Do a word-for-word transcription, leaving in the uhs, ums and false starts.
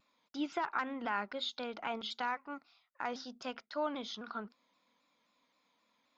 Diese Anlage stellt einen starken architektonischen Kontrast dar.